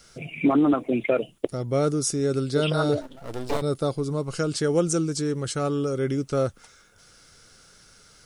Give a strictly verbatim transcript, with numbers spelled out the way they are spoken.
مننه کوم سر. آباد اوسې عادل جان. عادل جان تا خو زما په خیال چې اول ځل چې مشال ریډیو ته